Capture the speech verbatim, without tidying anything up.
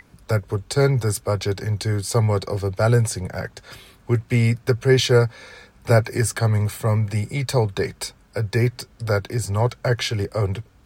that would turn this budget into somewhat of a balancing act would be the pressure that is coming from the e-toll debt, a debt that is not actually owned